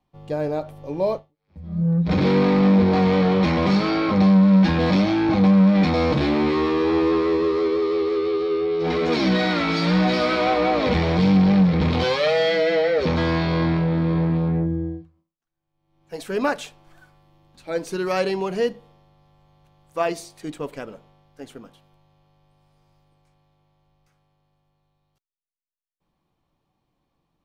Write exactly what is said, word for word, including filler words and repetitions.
gain up a lot. Thanks very much. Tone setter eighteen watt head, Vase two twelve cabinet. Thanks very much.